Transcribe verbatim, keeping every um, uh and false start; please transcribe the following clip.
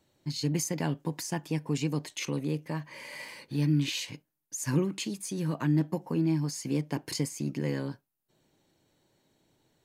že by se dal popsat jako život člověka, jenž z hlučícího a nepokojného světa přesídlil